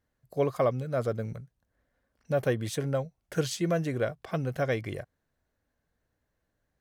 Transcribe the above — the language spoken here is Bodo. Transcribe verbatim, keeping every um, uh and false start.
कल खालामनो नाजादोंमोन, नाथाय बिसोरनाव थोरसि मानजिग्रा फान्नो थाखाय गैया।